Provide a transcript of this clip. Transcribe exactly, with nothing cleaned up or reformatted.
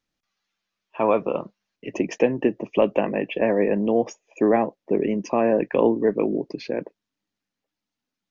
However, it extended the flood damage area north throughout the entire Gull River watershed.